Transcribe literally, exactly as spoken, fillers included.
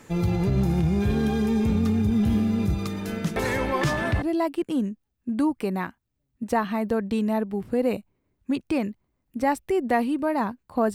ᱨᱮ ᱞᱟᱹᱜᱤᱫ ᱤᱧ ᱫᱩᱠ ᱮᱱᱟ ᱡᱟᱦᱟᱸᱭ ᱫᱚ ᱰᱤᱱᱟᱨ ᱵᱩᱯᱷᱮ ᱨᱮ ᱢᱤᱫᱴᱟᱝ ᱡᱟᱹᱥᱛᱤ ᱫᱟᱦᱤ ᱵᱟᱲᱟ ᱠᱷᱚᱡ